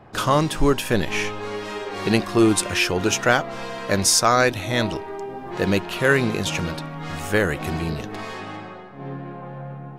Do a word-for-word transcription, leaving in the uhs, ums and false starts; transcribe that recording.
Contoured finish. It includes a shoulder strap and side handle that make carrying the instrument very convenient.